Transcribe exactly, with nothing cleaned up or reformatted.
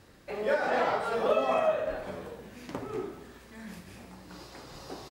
Yeah, absolutely.